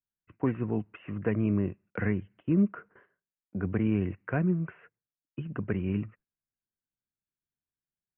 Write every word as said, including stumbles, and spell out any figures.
использовал псевдонимы Рэй Кинг, Габриэль Каммингс и Габриэль.